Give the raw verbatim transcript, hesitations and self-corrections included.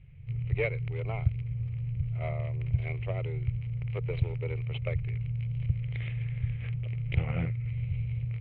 Forget it, we're not. Um, and try to put this a little bit in perspective. All right.